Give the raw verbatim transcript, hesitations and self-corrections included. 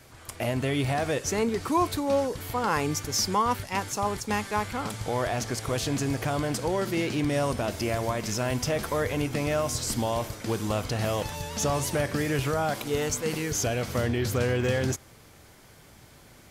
And there you have it. Send your cool tool finds to smoth at solid smack dot com. Or ask us questions in the comments or via email about D I Y design, tech, or anything else. Smoth would love to help. Solid Smack readers rock. Yes, they do. Sign up for our newsletter there.